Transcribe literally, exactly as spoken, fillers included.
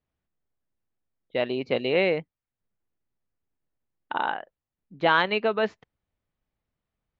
चलिए चलिए। आ, जाने का बस